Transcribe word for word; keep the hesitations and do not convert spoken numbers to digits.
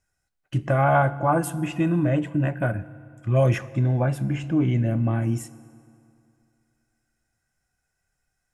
que tá quase substituindo o médico, né, cara? Lógico que não vai substituir, né? Mas